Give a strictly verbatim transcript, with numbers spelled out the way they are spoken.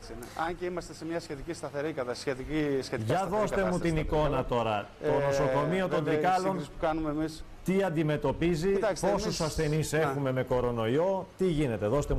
Αν και είμαστε σε μια σχετική σταθερή κατάσταση. Για δώστε μου την εικόνα τώρα. Ε, το νοσοκομείο των Τρικάλων τι αντιμετωπίζει, πόσους ασθενείς έχουμε με κορονοϊό, τι γίνεται, δώστε μου.